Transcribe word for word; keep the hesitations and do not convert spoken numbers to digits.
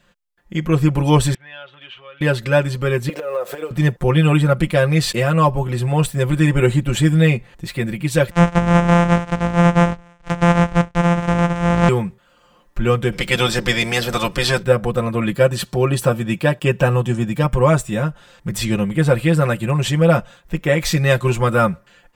Η πρωθυπουργός της Νέας Νότιας Ουαλίας, Γκλάντις Μπερετζίκλαν, αναφέρει ότι είναι πολύ νωρίς να πει κανείς εάν ο αποκλεισμός στην ευρύτερη περιοχή του Σίδνεϊ, της κεντρικής ακτής, πλέον το επίκεντρο της επιδημίας μετατοπίζεται από τα ανατολικά της πόλης στα δυτικά και τα νοτιοδυτικά προάστια, με τις υγειονομικές αρχές να ανακοινώνουν σήμερα δεκαέξι νέα κρούσματα.